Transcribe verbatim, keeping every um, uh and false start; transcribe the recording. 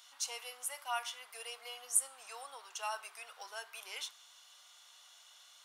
Çevrenize karşı görevlerinizin yoğun olacağı bir gün olabilir.